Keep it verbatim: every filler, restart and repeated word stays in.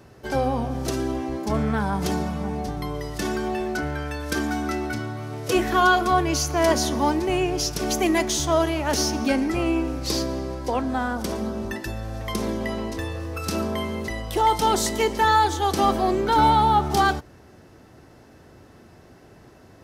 Το πονάω. Είχα αγωνιστές γονείς, στην εξόρια συγγενείς, πονάω. Κι όπως κοιτάζω το βουνό που